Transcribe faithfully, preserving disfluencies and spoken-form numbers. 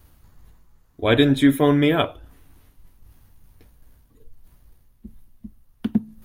Why didn't you phone me up?